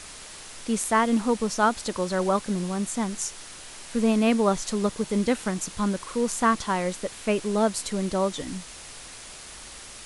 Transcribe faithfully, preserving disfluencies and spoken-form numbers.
These sad and hopeless obstacles are welcome in one sense, for they enable us to look with indifference upon the cruel satires that fate loves to indulge in.